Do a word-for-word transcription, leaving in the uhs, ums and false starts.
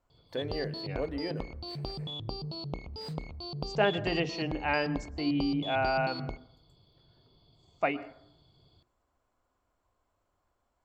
Ten years. Yeah. What do you know? Standard edition and the um, Fate